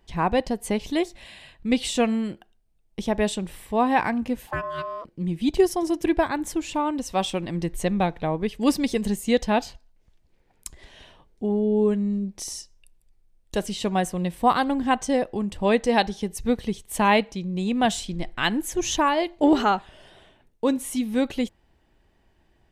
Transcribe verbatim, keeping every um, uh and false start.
Ich habe tatsächlich mich schon, ich habe ja schon vorher angefangen, mir Videos und so drüber anzuschauen. Das war schon im Dezember, glaube ich, wo es mich interessiert hat. Und dass ich schon mal so eine Vorahnung hatte. Und heute hatte ich jetzt wirklich Zeit, die Nähmaschine anzuschalten. Oha. Und sie wirklich